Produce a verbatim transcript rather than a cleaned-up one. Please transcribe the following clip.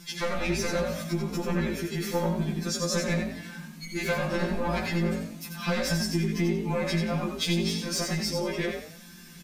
Secara lagi saja, dulu bukan dari fifty four kita selesaikan. We got the more accurate, higher sensitivity, more general change the settings over here.